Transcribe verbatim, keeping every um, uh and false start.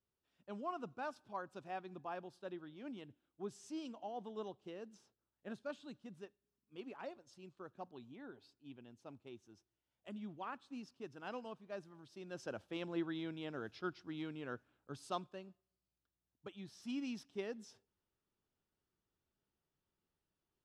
And one of the best parts of having the Bible study reunion was seeing all the little kids, and especially kids that maybe I haven't seen for a couple of years, even in some cases. And you watch these kids, and I don't know if you guys have ever seen this at a family reunion or a church reunion or, or something, but you see these kids,